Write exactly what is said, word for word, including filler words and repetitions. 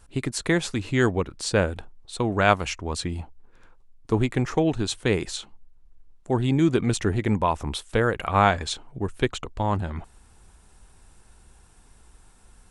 He could scarcely hear what it said, so ravished was he, though he controlled his face, for he knew that Mister Higginbotham's ferret eyes were fixed upon him.